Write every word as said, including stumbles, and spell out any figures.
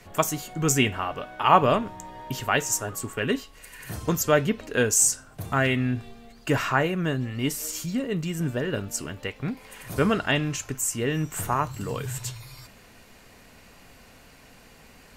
was ich übersehen habe. Aber ich weiß es rein zufällig. Und zwar gibt es ein Geheimnis hier in diesen Wäldern zu entdecken, wenn man einen speziellen Pfad läuft.